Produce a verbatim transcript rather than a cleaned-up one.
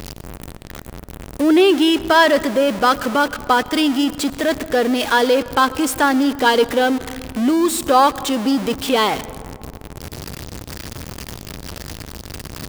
उ'नें गी भारत दे बक्ख बक्ख पात्रें गी चित्रत करने आह्‌ले पाकिस्तानी कार्यक्रम लूज टॉक च बी दिक्खेआ ऐ।